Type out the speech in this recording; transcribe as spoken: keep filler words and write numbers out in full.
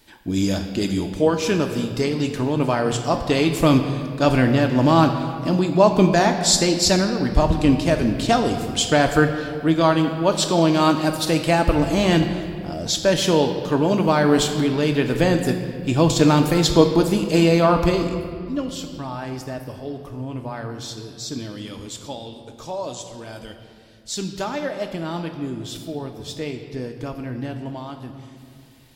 We uh, gave you a portion of the daily coronavirus update from Governor Ned Lamont, and we welcome back State Senator Republican Kevin Kelly from Stratford regarding what's going on at the state capitol and a special coronavirus-related event that he hosted on Facebook with the A A R P. No surprise that the whole coronavirus uh, scenario has called, caused rather, some dire economic news for the state. Uh, Governor Ned Lamont and